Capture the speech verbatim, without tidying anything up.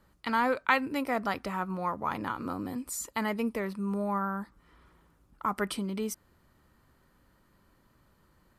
And I, I think I'd like to have more why not moments. And I think there's more opportunities.